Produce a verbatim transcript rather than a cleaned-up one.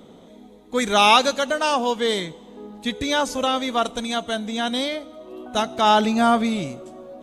कोई राग कढ़ना होवे चिट्टियां सुरां भी वरतनियां पैंदियां ने तां कालियां भी